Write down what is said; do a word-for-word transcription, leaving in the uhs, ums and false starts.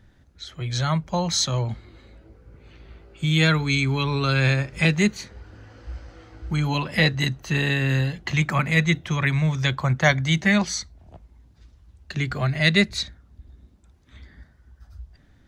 So for example, so here we will uh, edit. We will edit, uh, click on edit to remove the contact details. Click on edit.